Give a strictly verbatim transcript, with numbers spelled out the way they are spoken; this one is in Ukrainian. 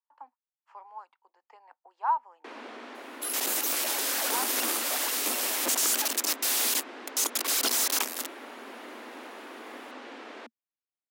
формують у дитини уявлення.